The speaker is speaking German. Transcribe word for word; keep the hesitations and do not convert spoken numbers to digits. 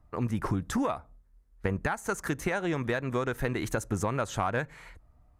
um die Kultur. Wenn das das Kriterium werden würde, fände ich das besonders schade.